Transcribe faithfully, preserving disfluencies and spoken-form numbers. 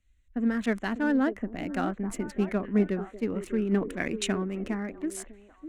As a matter of that, I like the Bear Garden since we got rid of two or three not very charming characters.